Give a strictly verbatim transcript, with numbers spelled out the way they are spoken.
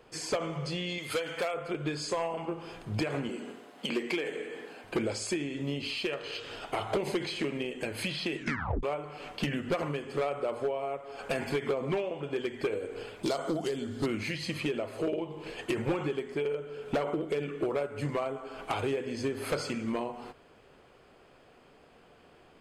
Samedi vingt-quatre décembre dernier, il est clair que la C N I cherche à confectionner un fichier électoral qui lui permettra d'avoir un très grand nombre d'électeurs, là où elle peut justifier la fraude, et moins d'électeurs, là où elle aura du mal à réaliser facilement